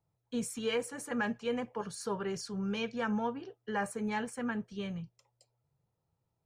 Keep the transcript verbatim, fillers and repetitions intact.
Y si ese se mantiene por sobre su media móvil, la señal se mantiene.